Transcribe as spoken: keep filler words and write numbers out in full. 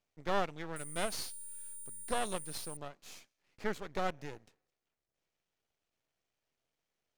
God, and we were in a mess, but God loved us so much. Here's what God did.